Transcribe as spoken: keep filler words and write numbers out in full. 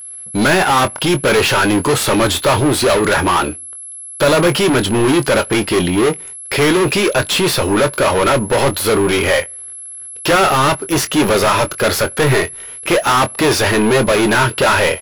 میں آپ کی پریشانی کو سمجھتا ہوں ضیاء الرحمان۔ طلبہ کی مجموعی ترقی کے لیے کھیلوں کی اچھی سہولت کا ہونا بہت ضروری ہے۔ کیا آپ اس کی وضاحت کر سکتے ہیں کہ آپ کے ذہن میں بعینہ کیا ہے؟